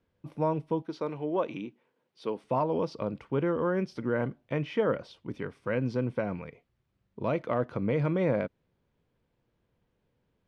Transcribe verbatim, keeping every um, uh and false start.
Long focus on Hawaii, so follow us on Twitter or Instagram and share us with your friends and family. Like our Kamehameha